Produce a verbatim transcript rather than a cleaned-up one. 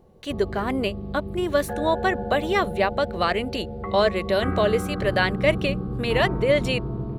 कि दुकान ने अपनी वस्तुओं पर बढ़िया व्यापक वारंटी और रिटर्न पॉलिसी प्रदान करके मेरा दिल जीत